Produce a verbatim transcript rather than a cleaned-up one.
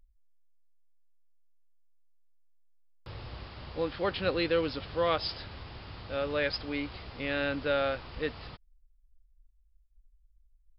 Well, unfortunately, there was a frost uh, last week, and uh, it